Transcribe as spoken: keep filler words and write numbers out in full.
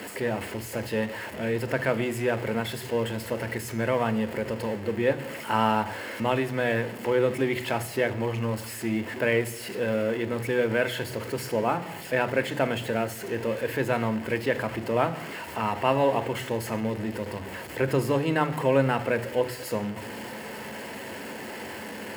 a v podstate je to taká vízia pre naše spoločenstvo, také smerovanie pre toto obdobie a mali sme po jednotlivých častiach možnosť si prejsť jednotlivé verše z tohto slova. Ja prečítam ešte raz, je to Efezanom tretia kapitola a Pavol apoštol sa modlí toto. Preto zohýnam kolena pred Otcom